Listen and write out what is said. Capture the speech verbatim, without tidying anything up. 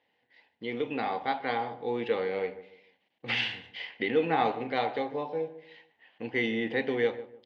Nhưng lúc nào phát ra, ôi trời ơi, điện lúc nào cũng cào cho thoát ấy, không khi thấy tui hông?